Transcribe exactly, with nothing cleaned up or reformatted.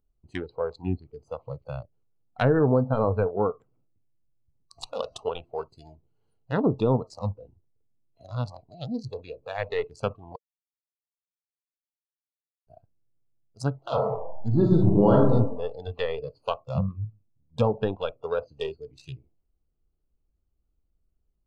too, as far as music and stuff like that. I remember one time I was at work, like twenty fourteen, and I was dealing with something. And I was like, man, this is going to be a bad day because something like that. It's like, no, if this is one incident in a day that's fucked up, mm-hmm. don't think like the rest of the day is going to be shitty.